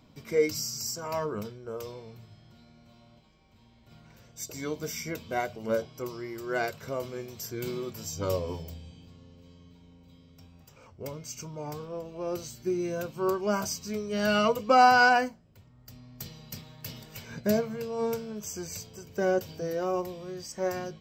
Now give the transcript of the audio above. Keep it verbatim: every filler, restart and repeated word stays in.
in case sorrow know. Steal the ship back, let the re-rack come into the zone. Once tomorrow was the everlasting alibi. Everyone insisted that they always had